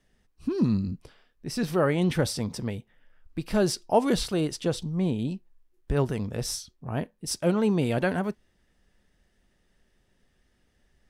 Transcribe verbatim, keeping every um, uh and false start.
Hmm, this is very interesting to me, because obviously it's just me building this, right? It's only me. I don't have a